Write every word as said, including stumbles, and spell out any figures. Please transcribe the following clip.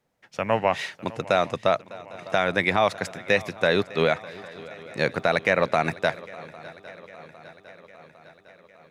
Sano vaan. Sano Mutta tämä on, tota, on jotenkin hauskasti tehty tämä juttu, ja, ja kun täällä kerrotaan, että